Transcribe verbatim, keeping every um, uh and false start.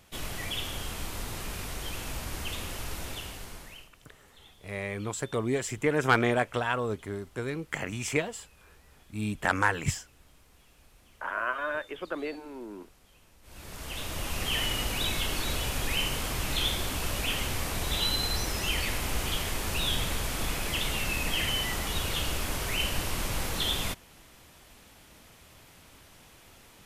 Eh, no se te olvide, si tienes manera, claro, de que te den caricias y tamales. Ah, eso también...